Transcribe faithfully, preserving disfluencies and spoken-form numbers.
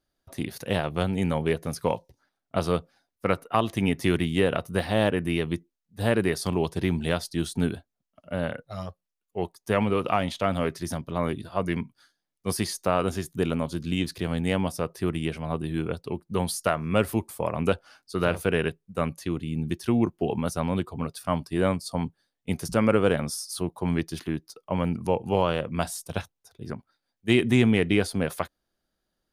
även inom vetenskap. Alltså för att allting är teorier, att det här är det, vi, det, här är det som låter rimligast just nu. Eh, ja. Och det, ja, men då, Einstein har ju till exempel, han hade ju de sista, den sista delen av sitt liv skrev han ner en massa teorier som han hade i huvudet, och de stämmer fortfarande. Så därför är det den teorin vi tror på. Men sen om det kommer något i framtiden som inte stämmer överens, så kommer vi till slut, ja men vad, vad är mest rätt liksom? Det, det är mer det som är faktiskt